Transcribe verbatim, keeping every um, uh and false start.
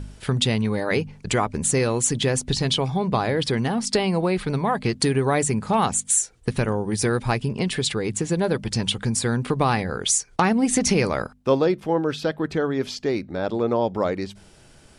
From January, the drop in sales suggests potential home buyers are now staying away from the market due to rising costs. The Federal Reserve hiking interest rates is another potential concern for buyers. I'm Lisa Taylor. The late former Secretary of State, Madeleine Albright, is